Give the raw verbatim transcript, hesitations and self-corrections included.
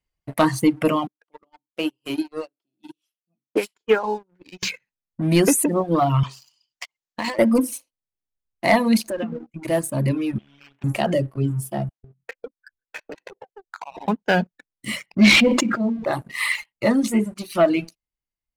Passei por uma por um aperreio aqui. Que que houve? Meu celular. Carregos é uma história muito engraçada. Eu me em cada coisa, sabe? Conta. Deixa eu te contar. Eu não sei se eu te falei que